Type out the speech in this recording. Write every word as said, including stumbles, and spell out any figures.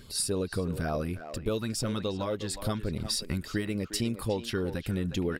Silicon Valley to building some of the largest companies and creating a team culture that can endure